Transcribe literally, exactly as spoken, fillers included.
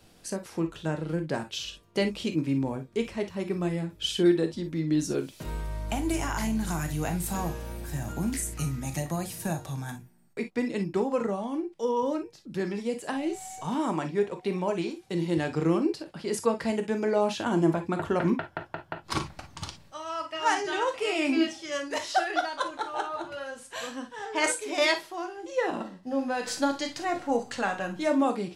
Ich sag voll klare Datsch. Dann kicken wir mal. Ich heit Heike Meier. Schön, dass ihr bei mir seid. N D R eins Radio M V. Für uns in Mecklenburg-Vorpommern. Ich bin in Doberan und bimmel jetzt Eis. Ah, oh, man hört auch den Molly im Hintergrund. Hier ist gar keine Bimmelange an, dann wag mal kloppen. Oh Gott, hallo King. Schön, dass du da bist. Hast du hervor? Ja. Nun möchtest du noch die Treppe hochklattern. Ja, mag ich.